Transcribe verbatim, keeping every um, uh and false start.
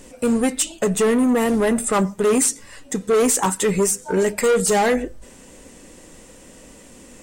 in which a journeyman went from place to place after his liquor jar